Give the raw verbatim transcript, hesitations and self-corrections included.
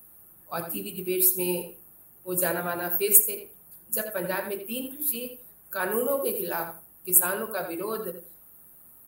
और TV debates में वो जाना माना फेस थे। जब पंजाब में तीन कृषि कानूनों के खिलाफ किसानों का विरोध